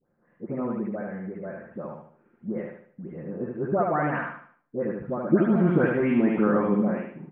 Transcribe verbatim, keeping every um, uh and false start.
It can only get better and get better. So, yeah, yeah it's, it's up right now. It is fucking. This was just a haymaker of a night.